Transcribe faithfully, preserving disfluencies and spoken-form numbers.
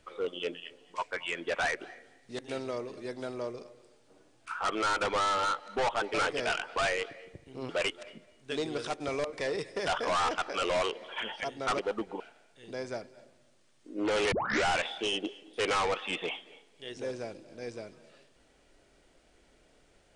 doon yéen bokk ak yéen jataay bi. yëg nañ loolu yëg nañ loolu. xam naa dama booxanti naa ci dara waaye. bari. liñ bi xat na lool kay. ndax waa xat na lool. xat na lool nga dugg. ndeysaan. ñoo ngi yaare Seydina Omar Cissé. ndeysaan ndeysaan.